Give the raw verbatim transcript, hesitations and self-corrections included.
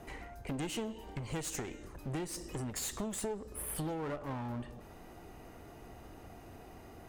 Condition and history. This is an exclusive Florida-owned